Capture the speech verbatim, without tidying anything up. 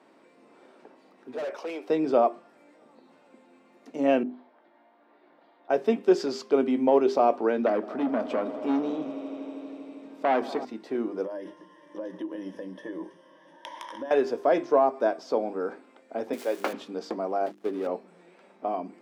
We've got to clean things up. And I think this is going to be modus operandi pretty much on any five sixty-two that I, that I do anything to. And that is, if I drop that cylinder, I think I mentioned this in my last video, um,